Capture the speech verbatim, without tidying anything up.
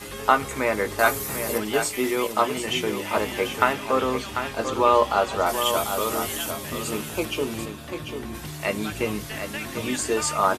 I'm Commander Tech, and in this video I'm going to show you how to take time photos as well as wrap shot photos using picture move, and you can and you can use this on